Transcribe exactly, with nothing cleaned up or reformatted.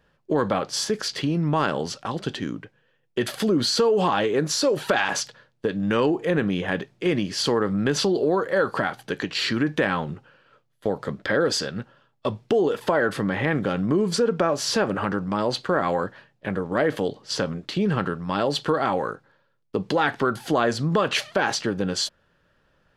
or about sixteen miles altitude. It flew so high and so fast that no enemy had any sort of missile or aircraft that could shoot it down. For comparison, a bullet fired from a handgun moves at about seven hundred miles per hour and a rifle seventeen hundred miles per hour. The Blackbird flies much faster than a